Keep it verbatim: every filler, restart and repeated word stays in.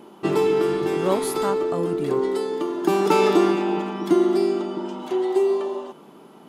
Rostak Audio.